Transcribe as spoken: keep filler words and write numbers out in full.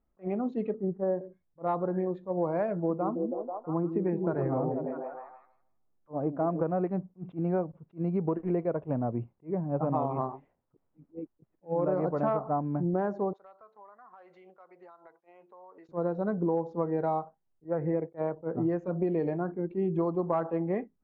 देंगे ना उसी के पीछे बराबर में उसका वो है गोदाम, तो वहीं से भेजता रहेगा वो। तो एक काम करना, लेकिन तुम चीनी का चीनी की बोरी लेके रख लेना अभी, ठीक है? ऐसा ना हाँ हो हाँ। कि एक और लगे पड़े हैं अच्छा, सब काम में। मैं सोच रहा था थोड़ा ना हाइजीन का भी ध्यान रखते हैं, तो इस वजह से ना ग्लोव्स वगैरह या हेयर कैप हाँ ये सब भी ले लेना, क्योंकि जो जो बांटेंगे